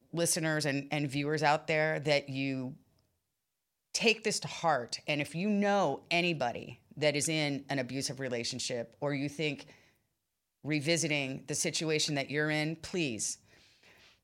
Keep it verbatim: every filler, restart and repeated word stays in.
listeners and, and viewers out there that you take this to heart. And if you know anybody that is in an abusive relationship, or you think revisiting the situation that you're in, please